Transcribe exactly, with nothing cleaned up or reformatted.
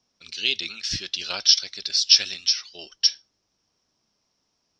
In Greding führt die Radstrecke des Challenge Roth.